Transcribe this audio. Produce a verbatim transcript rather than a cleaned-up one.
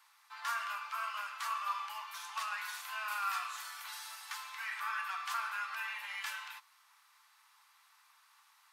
Annabella Donna looks like stars behind the Panamanian.